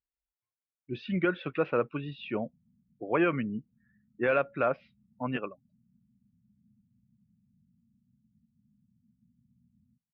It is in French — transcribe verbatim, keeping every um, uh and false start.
Le single se classe à la position au Royaume-Uni et à la place en Irlande.